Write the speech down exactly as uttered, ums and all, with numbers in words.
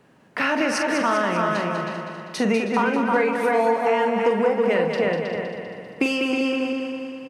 God is kind to the ungrateful and the wicked. Be